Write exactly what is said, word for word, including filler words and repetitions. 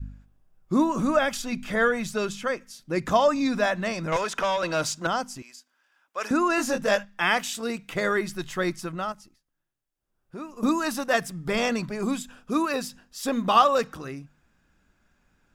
Who, who actually carries those traits? They call you that name. They're always calling us Nazis. But who is it that actually carries the traits of Nazis? Who, who is it that's banning people? Who's, who is symbolically